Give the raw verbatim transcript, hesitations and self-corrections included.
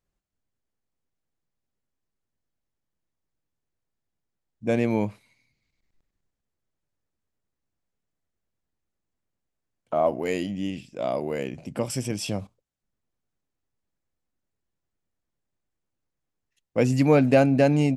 Dernier mot. Ah ouais, il est... Ah ouais, il était corsé, c'est le sien. Vas-y, dis-moi le dernier, dernier,